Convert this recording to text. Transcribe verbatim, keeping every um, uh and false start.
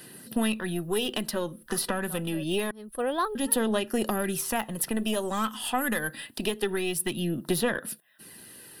point, or you wait until the start of a new year, for a long budgets are likely already set, and it's going to be a lot harder to get the raise that you deserve.